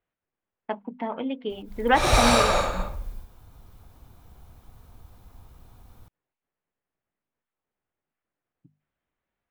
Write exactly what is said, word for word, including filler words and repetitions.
طب كنت هقول لك ايه، انت دلوقتي بتعملي ايه اصلا؟